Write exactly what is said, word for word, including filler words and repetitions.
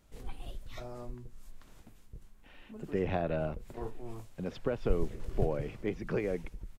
Um, they had a an espresso boy, basically a